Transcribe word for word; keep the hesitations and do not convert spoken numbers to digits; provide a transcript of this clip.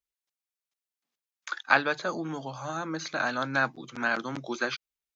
البته اون موقع‌ها هم مثل الان نبود، مردم گذشت